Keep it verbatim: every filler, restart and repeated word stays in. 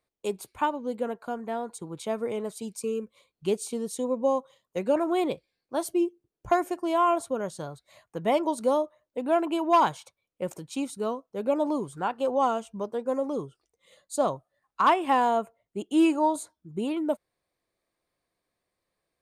it's probably going to come down to whichever N F C team gets to the Super Bowl, they're going to win it. Let's be perfectly honest with ourselves. If the Bengals go, they're going to get washed. If the Chiefs go, they're going to lose. Not get washed, but they're going to lose. So, I have the Eagles beating the